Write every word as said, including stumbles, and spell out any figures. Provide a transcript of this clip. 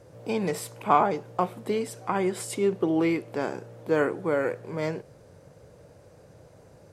In spite of this, I still believed that there were men